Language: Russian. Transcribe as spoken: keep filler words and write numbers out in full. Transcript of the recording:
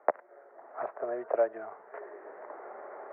Остановить радио.